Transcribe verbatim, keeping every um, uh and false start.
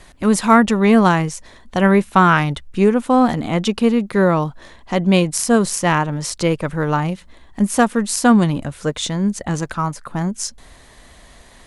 It was hard to realize that a refined, beautiful, and educated girl had made so sad a mistake of her life and suffered so many afflictions as a consequence.